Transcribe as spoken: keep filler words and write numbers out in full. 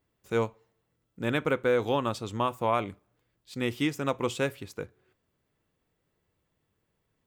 Θεό, δεν έπρεπε εγώ να σας μάθω άλλοι. Συνεχίστε να προσεύχεστε.